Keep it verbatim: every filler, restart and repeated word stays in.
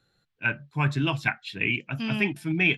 uh, quite a lot, actually. I, mm. I think for me,